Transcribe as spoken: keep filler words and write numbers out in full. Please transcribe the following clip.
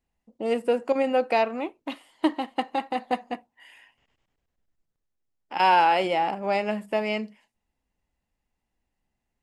¿Estás comiendo carne? Ah, ya, bueno, está bien.